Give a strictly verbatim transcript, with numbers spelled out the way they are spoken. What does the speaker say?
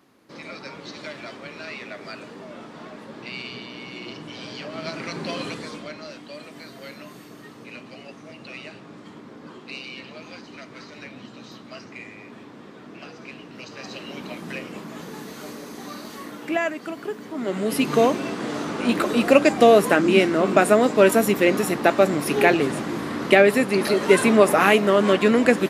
Estilos de música, en la buena y en la mala. Y, y yo agarro todo lo que es bueno de todo lo que es bueno y lo pongo junto y ya. Y luego es una cuestión de gustos, más que, más que un proceso muy complejo. Claro, y creo, creo que como músico, y, y creo que todos también, ¿no? Pasamos por esas diferentes etapas musicales, que a veces decimos, ay, no, no, yo nunca escuché